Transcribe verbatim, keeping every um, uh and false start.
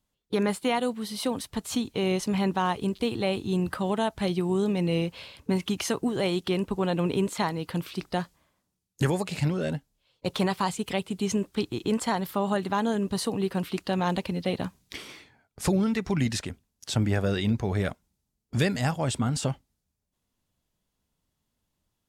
Jamen, altså, det er et oppositionsparti, øh, som han var en del af i en kortere periode, men øh, man gik så ud af igen på grund af nogle interne konflikter. Ja, hvorfor gik han ud af det? Jeg kender faktisk ikke rigtig de sådan, interne forhold. Det var noget af personlige konflikter med andre kandidater. Foruden det politiske, som vi har været inde på her, hvem er Rojsman så?